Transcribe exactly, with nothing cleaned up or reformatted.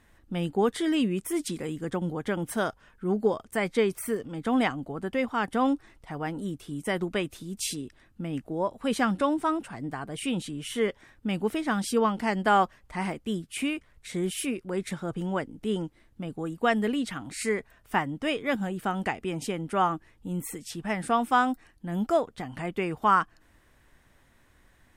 美国致力于自己的一个中国政策，如果在这次美中两国的对话中，台湾议题再度被提起，美国会向中方传达的讯息是，美国非常希望看到台海地区持续维持和平稳定。美国一贯的立场是反对任何一方改变现状，因此期盼双方能够展开对话，